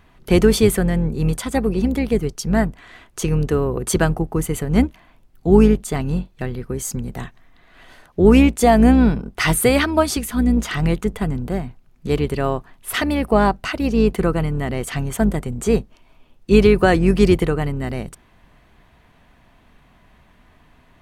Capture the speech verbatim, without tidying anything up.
대도시에서는 이미 찾아보기 힘들게 됐지만 지금도 지방 곳곳에서는 오일장이 열리고 있습니다. 오일장은 닷새에 한 번씩 서는 장을 뜻하는데 예를 들어 삼 일과 팔 일이 들어가는 날에 장이 선다든지 일 일과 육 일이 들어가는 날에